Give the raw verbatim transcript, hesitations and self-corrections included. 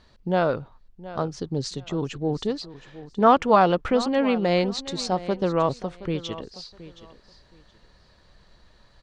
"No," answered Mister George Waters, "not while a prisoner remains to suffer the wrath of prejudice."